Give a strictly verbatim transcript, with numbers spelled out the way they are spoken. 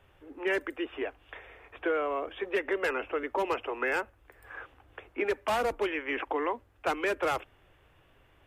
μια επιτυχία. Στο, συγκεκριμένα στο δικό μας τομέα είναι πάρα πολύ δύσκολο τα μέτρα αυτά